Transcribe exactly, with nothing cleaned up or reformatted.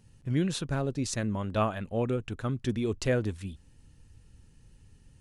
The municipality sent Monda an order to come to the Hôtel de Ville.